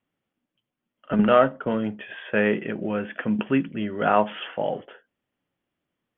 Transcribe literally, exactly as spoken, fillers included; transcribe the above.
I'm not going to say it was completely Ralph's fault.